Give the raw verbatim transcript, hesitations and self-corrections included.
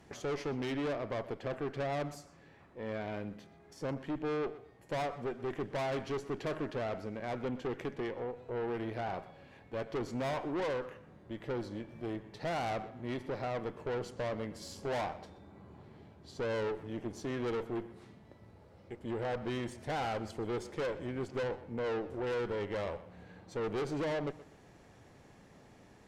social media about the Tucker tabs, and some people thought that they could buy just the Tucker tabs and add them to a kit they already have. That does not work because the tab needs to have the corresponding slot. So you can see that if we, if you have these tabs for this kit, you just don't know where they go. So this is all